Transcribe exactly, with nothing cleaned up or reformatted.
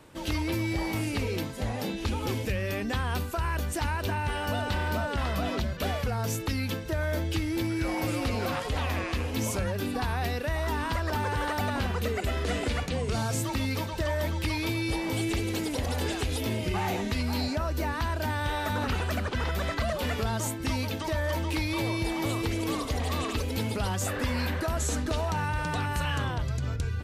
Chi te n'ha fazzata? Plastic turkey, serta e reala. Plastic turkey, Indio Yara. Plastic turkey, plastic